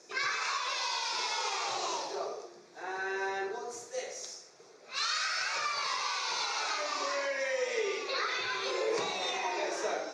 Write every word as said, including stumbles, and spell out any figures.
And what's this?